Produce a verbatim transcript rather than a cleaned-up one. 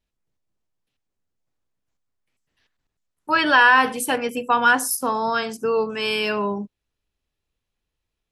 Fui lá, disse as minhas informações do meu